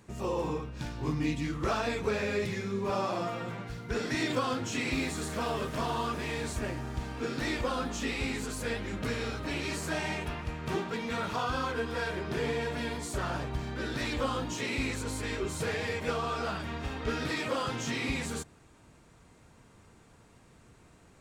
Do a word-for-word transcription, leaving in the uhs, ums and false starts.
For we'll meet you right where you are. Believe on Jesus, call upon His name. Believe on Jesus and you will be saved. Open your heart and let Him live inside. Believe on Jesus, He will save your life. Believe on Jesus.